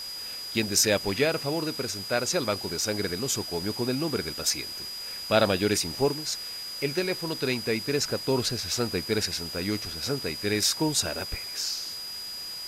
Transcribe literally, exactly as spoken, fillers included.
Quien desea apoyar, favor de presentarse al Banco de Sangre del Nosocomio con el nombre del paciente. Para mayores informes, el teléfono treinta y tres catorce sesenta y tres sesenta y ocho sesenta y tres con Sara Pérez.